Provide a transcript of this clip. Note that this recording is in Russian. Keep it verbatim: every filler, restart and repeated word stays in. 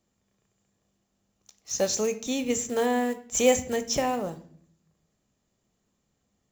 шашлыки весна тест начало